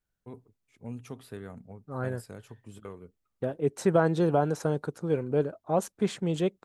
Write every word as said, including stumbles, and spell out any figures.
O- Onu çok seviyorum. O Aynen. mesela çok güzel oluyor. Ya eti bence ben de sana katılıyorum. Böyle az pişmeyecek